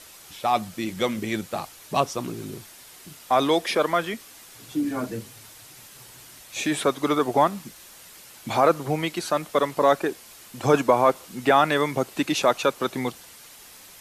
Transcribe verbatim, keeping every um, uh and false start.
शांति, गंभीरता, बात समझ लो। आलोक शर्मा जी। श्री सद्गुरुदेव भगवान, भारत भूमि की संत परंपरा के ध्वज वाहक, ज्ञान एवं भक्ति की साक्षात प्रतिमूर्ति